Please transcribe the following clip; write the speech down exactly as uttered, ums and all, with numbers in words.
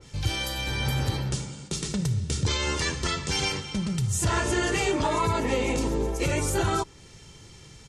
Saturday morning, it's the